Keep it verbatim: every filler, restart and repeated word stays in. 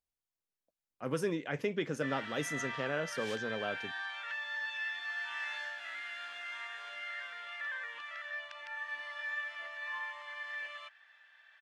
I wasn't, I think because I'm not licensed in Canada, so I wasn't allowed to.